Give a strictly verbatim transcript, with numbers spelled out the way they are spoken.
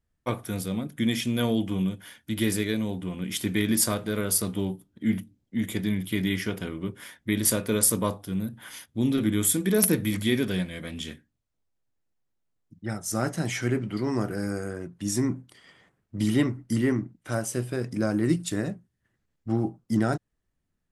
baktığın zaman güneşin ne olduğunu, bir gezegen olduğunu, işte belli saatler arasında doğup ül- ülkeden ülkeye değişiyor tabii bu. Belli saatler arasında battığını, bunu da biliyorsun. Biraz da bilgiye de dayanıyor bence. Ya zaten şöyle bir durum var. Ee, bizim bilim, ilim, felsefe ilerledikçe bu inanç